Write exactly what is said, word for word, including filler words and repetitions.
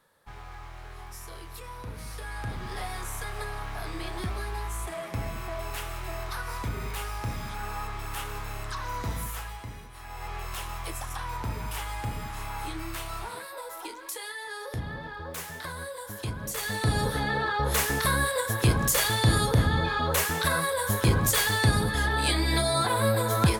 You know I love you